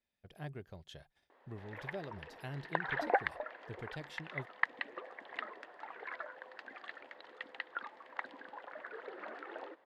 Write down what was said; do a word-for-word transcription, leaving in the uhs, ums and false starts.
agriculture, rural development, and in particular, the protection of